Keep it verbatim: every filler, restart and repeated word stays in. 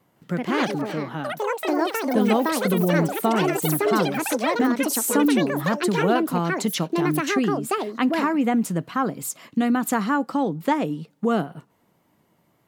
Prepare them for her. The logs for the warm fires in the palace meant that someone had to work hard to chop down the trees and carry them to the palace, no matter how cold they were.